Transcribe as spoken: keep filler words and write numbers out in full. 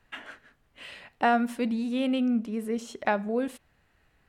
Ähm, für diejenigen, die sich äh, wohlfühlen